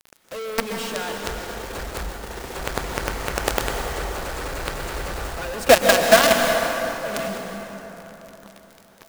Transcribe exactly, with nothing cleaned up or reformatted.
Oh, good shot. Alright, this guy back back.